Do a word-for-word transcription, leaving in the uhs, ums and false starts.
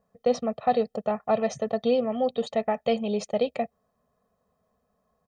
et esmalt harjutada, arvestada kliimamuutustega, tehniliste riketega,